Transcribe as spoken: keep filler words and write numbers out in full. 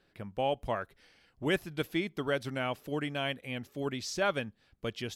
Ballpark. With the defeat, the Reds are now forty-nine and forty-seven, but just